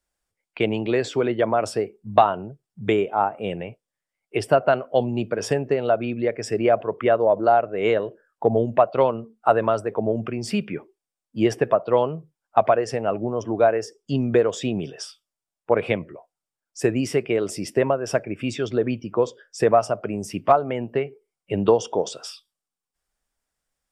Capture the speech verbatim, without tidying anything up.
que en inglés suele llamarse ban, B A N, está tan omnipresente en la Biblia que sería apropiado hablar de él como un patrón, además de como un principio. Y este patrón aparece en algunos lugares inverosímiles. Por ejemplo, se dice que el sistema de sacrificios levíticos se basa principalmente en dos cosas: